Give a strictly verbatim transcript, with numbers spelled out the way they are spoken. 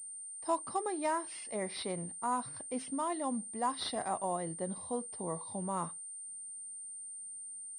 Tá cuma gheas ar sin ach is maith liom blaise a fháil den chultúr chomh maith.